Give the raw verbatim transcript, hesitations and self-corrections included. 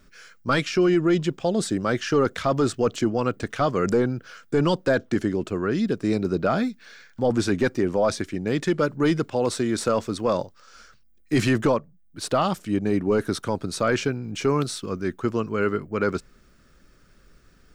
Make sure you read your policy. Make sure it covers what you want it to cover. Then they're not that difficult to read at the end of the day. Obviously, get the advice if you need to, but read the policy yourself as well. If you've got staff, you need workers' compensation insurance or the equivalent, wherever, whatever.